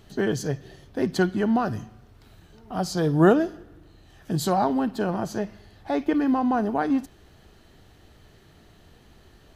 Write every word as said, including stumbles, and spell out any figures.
So they say, they took your money. I said, really? And so I went to him. I said, hey, give me my money. Why you?